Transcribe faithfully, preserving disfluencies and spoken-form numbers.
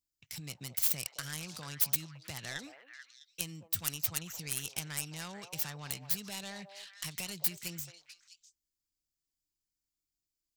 commitment to say, I am going to do better in twenty twenty-three, and I know if I want to do better, I've got to do things